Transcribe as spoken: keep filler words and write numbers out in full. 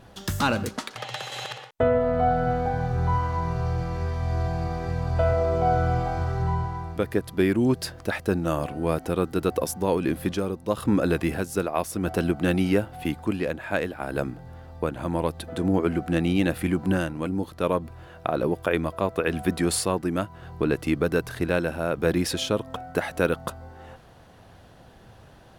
Arabic. بكت بيروت تحت النار وترددت أصداء الانفجار الضخم الذي هز العاصمة اللبنانية في كل أنحاء العالم، وانهمرت دموع اللبنانيين في لبنان والمغترب على وقع مقاطع الفيديو الصادمة والتي بدت خلالها باريس الشرق تحترق.